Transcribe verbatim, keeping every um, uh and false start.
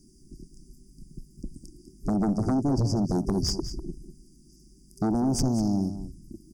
el veinticinco del sesenta y tres. Y vamos a